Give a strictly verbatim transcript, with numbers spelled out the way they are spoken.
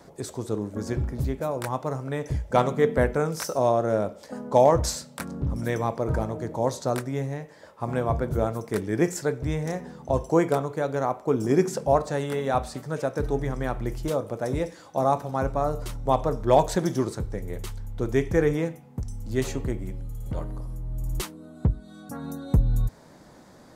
इसको ज़रूर विज़िट कीजिएगा। और वहाँ पर हमने गानों के पैटर्न्स और कॉर्ड्स, हमने वहाँ पर गानों के कॉर्ड्स डाल दिए हैं, हमने वहाँ पे गानों के लिरिक्स रख दिए हैं। और कोई गानों के अगर आपको लिरिक्स और चाहिए या आप सीखना चाहते हैं तो भी हमें आप लिखिए और बताइए, और आप हमारे पास वहाँ पर ब्लॉग से भी जुड़ सकते हैं। तो देखते रहिए यीशु के गीत डॉट कॉम।